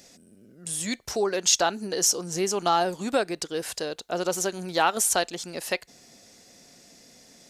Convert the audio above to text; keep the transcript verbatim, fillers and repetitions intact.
Südpol entstanden ist und saisonal rübergedriftet. Also dass es einen jahreszeitlichen Effekt